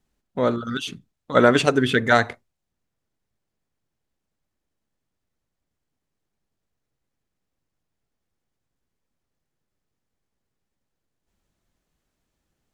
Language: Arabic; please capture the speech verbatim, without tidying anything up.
ولا مش ولا مفيش حد بيشجعك؟